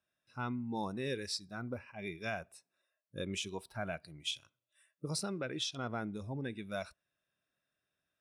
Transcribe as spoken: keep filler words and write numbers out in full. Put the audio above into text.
هم مانع رسیدن به حقیقت میشه گفت تلقی میشن. میخواستم برای شنونده هامون اگه وقت